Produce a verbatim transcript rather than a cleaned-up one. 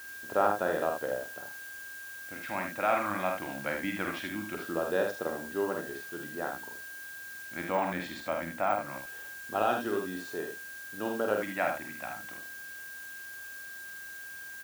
L'entrata era aperta. Perciò entrarono nella tomba e videro seduto sulla destra un giovane vestito di bianco. Le donne si spaventarono, ma l'angelo disse: non meravigliatevi tanto.